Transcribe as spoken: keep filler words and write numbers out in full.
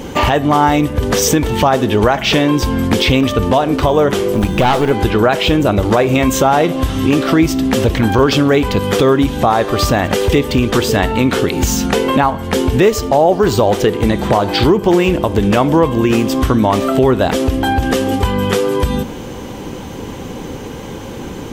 headline, simplified the directions, we changed the button color, and we got rid of the directions on the right-hand side. We increased the conversion rate to thirty-five percent, a fifteen percent increase. Now, this all resulted in a quadrupling of the number of leads per month for them.